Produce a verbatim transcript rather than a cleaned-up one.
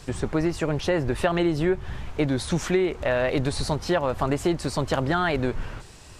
de se poser sur une chaise, de fermer les yeux et de souffler euh, et de se sentir, enfin d'essayer de se sentir bien et de